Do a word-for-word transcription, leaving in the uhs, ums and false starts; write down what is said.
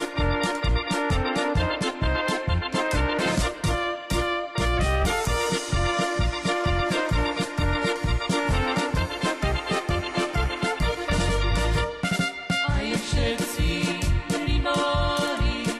A je všetci pri mári,